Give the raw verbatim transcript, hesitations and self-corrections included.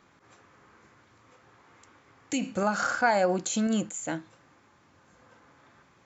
ты плохая ученица